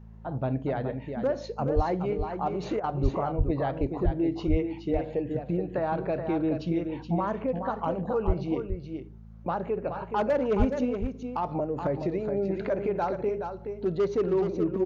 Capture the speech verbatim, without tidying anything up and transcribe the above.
बन के आ जाए। बस अब लाइए, अब इसे आप दुकानों पे जाके खुद बेचिए या सेल्फ टीम तैयार करके बेचिए, मार्केट का अनुभव लीजिए, मार्केट का। अगर यही चीज आप मैन्युफैक्चरिंग यूनिट करके डालते तो जैसे लोग यूट्यूब